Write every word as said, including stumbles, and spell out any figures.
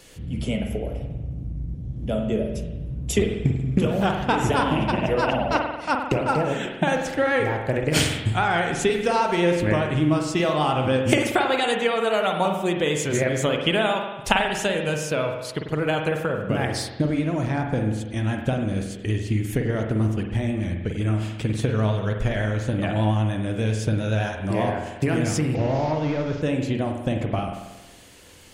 you can't afford. Don't do it. Two, don't design your home. Don't do it. That's great. Not going to do it. All right. Seems obvious, right. But he must see a lot of it. He's probably got to deal with it on a monthly basis. Yep. And he's like, you know, tired of saying this, so just going to put it out there for everybody. Nice. No, but you know what happens, and I've done this, is you figure out the monthly payment, but you don't consider all the repairs and yeah. the lawn and the this and the that and yeah. all. You don't you know, see all the other things you don't think about.